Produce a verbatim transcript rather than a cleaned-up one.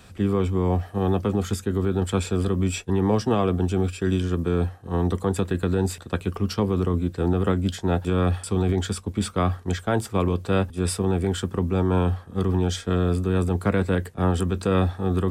możliwość, bo na pewno wszystkiego w jednym czasie zrobić nie można, ale będziemy chcieli, żeby do końca tej kadencji to takie kluczowe drogi, te newralgiczne, gdzie są największe skupiska mieszkańców, albo te, gdzie są największe problemy również z dojazdem karetek, żeby te drogi